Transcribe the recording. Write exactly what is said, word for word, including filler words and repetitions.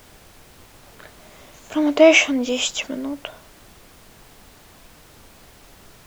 промотай еще на десять минут